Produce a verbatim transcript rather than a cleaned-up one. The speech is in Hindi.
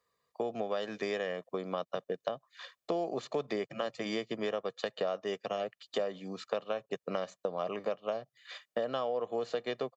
को मोबाइल दे रहे हैं कोई माता-पिता, तो उसको देखना चाहिए कि मेरा बच्चा क्या देख रहा है, क्या यूज़ कर रहा है, कितना इस्तेमाल कर रहा है, है ना? और हो सके तो